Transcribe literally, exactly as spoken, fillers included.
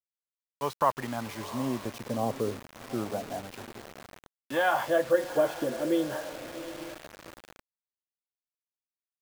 most property managers need that you can offer through Rent Manager? Yeah, yeah, great question. I mean,